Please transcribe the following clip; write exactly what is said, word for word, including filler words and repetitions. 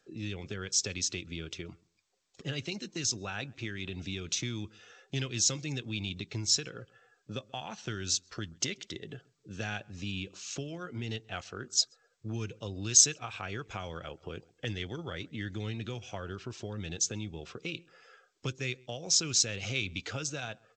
you know, they're at steady state V O two. And I think that this lag period in V O two, you know, is something that we need to consider. The authors predicted that the four-minute efforts would elicit a higher power output, and they were right. You're going to go harder for four minutes than you will for eight. But they also said, hey, because that